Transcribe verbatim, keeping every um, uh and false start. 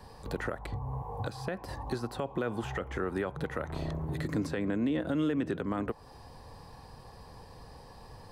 Octatrack. A set is the top level structure of the Octatrack. It can contain a near unlimited amount of